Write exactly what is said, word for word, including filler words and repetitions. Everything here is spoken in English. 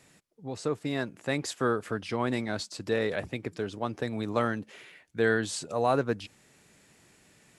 Well, Sophie-Anne, thanks for, for joining us today. I think if there's one thing we learned, there's a lot of a